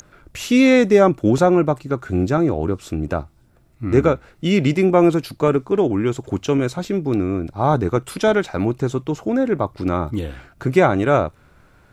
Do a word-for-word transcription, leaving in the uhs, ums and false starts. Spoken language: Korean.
피해에 대한 보상을 받기가 굉장히 어렵습니다. 음. 내가 이 리딩방에서 주가를 끌어올려서 고점에 사신 분은 아 내가 투자를 잘못해서 또 손해를 봤구나. 예. 그게 아니라